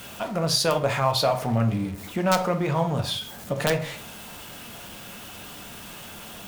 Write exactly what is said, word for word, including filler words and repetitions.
I'm going to sell the house out from under you. You're not going to be homeless, okay?